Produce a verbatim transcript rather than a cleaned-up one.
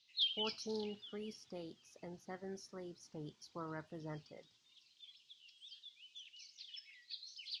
Fourteen free states and seven slave states were represented.